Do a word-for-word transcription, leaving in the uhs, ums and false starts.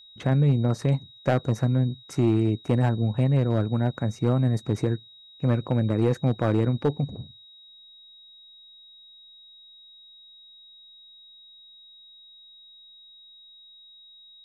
escuchando y no sé, estaba pensando en si tienes algún género o alguna canción en especial que me recomendarías como para variar un poco.